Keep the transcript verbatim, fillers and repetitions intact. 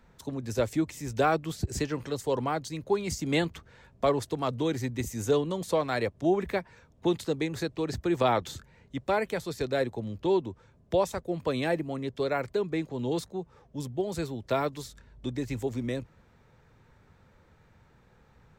como desafio que esses dados sejam transformados em conhecimento para os tomadores de decisão, não só na área pública, quanto também nos setores privados. E para que a sociedade como um todo possa acompanhar e monitorar também conosco os bons resultados do desenvolvimento